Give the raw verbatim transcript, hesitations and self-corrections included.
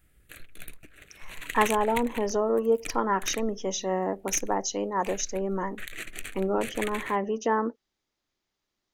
از الان هزار و یک تا نقشه میکشه واسه بچه نداشته من. انگار که من هویجم